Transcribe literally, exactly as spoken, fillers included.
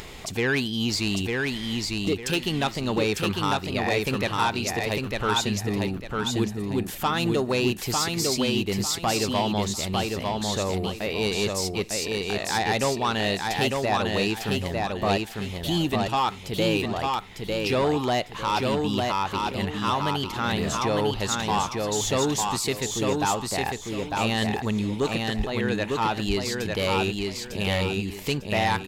It's very easy. It's very easy. Very taking nothing easy. away from taking Javi. Nothing away I think that Javi's the type of person who, type of person would, who would find would, a way would to find succeed in spite of almost in spite anything. Of almost so anything. It's, so it's, it's, it's, I, I don't want to take that away from him. That away from him. He even talked today. Like Joe let Javi be Javi, and how many times Joe has talked so specifically about that. And when you look at the player that Javi is today, and you think back